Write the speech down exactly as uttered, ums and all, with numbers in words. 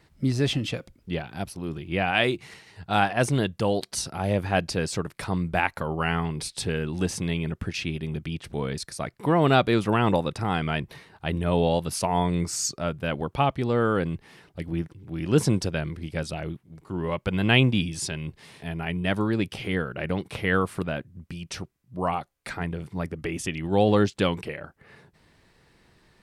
musicianship. Yeah, absolutely. Yeah, I, uh, as an adult, I have had to sort of come back around to listening and appreciating the Beach Boys, because like growing up, it was around all the time. I I know all the songs uh, that were popular, and like we we listened to them because I grew up in the nineties, and and I never really cared. I don't care for that beach rock kind of like the Bay City Rollers. Don't care.